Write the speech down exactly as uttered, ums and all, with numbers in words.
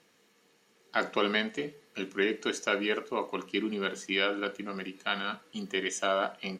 Actualmente, el proyecto está abierto a cualquier universidad latinoamericana interesada en